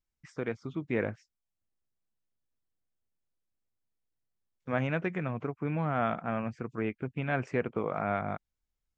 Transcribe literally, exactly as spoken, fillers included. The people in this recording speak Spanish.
Historias tú supieras. Imagínate que nosotros fuimos a, a nuestro proyecto final, ¿cierto? A,